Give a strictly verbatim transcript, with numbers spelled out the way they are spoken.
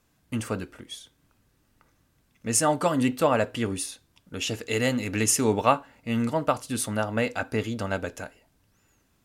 une fois de plus. Mais c'est encore une victoire à la Pyrrhus. Le chef hellène est blessé au bras et une grande partie de son armée a péri dans la bataille.